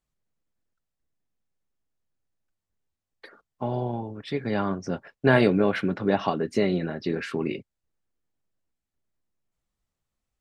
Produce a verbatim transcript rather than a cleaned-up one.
哦，这个样子，那有没有什么特别好的建议呢？这个书里。